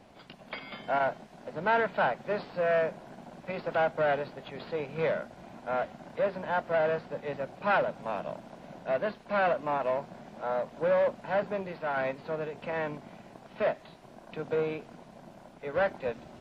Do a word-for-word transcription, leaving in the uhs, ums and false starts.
Uh, as a matter of fact, this uh, piece of apparatus that you see here uh, is an apparatus that is a pilot model. Uh, this pilot model uh, will has been designed so that it can fit to be erected